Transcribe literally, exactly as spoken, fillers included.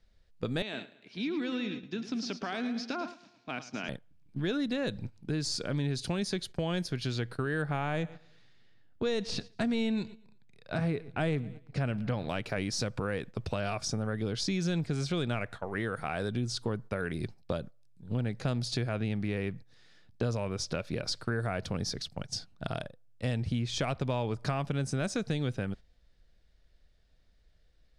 But man, he really did some surprising stuff last night. Really did. This, I mean, his twenty-six points, which is a career high, which, I mean, I I kind of don't like how you separate the playoffs and the regular season because it's really not a career high. The dude scored thirty. But when it comes to how the N B A does all this stuff, yes, career high twenty-six points. Uh, and he shot the ball with confidence. And that's the thing with him.